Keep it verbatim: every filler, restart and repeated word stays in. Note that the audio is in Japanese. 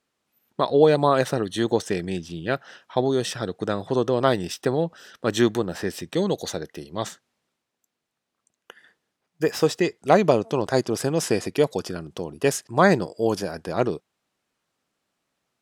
まあ、大山康晴じゅうご世名人や羽生善治九段ほどではないにしても、まあ、十分な成績を残されています。で、そしてライバルとのタイトル戦の成績はこちらの通りです。前の王者である